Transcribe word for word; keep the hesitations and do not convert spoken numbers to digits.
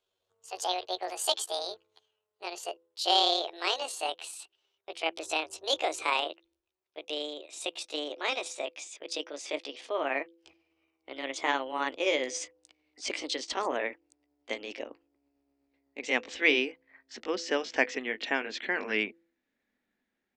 So j would be equal to sixty. Notice that j minus six, which represents Nico's height, would be sixty minus six, which equals fifty-four. And notice how Juan is six inches taller than Nico. Example three. Suppose sales tax in your town is currently